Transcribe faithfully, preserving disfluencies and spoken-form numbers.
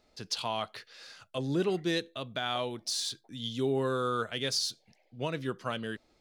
to talk a little bit about your, I guess, one of your primary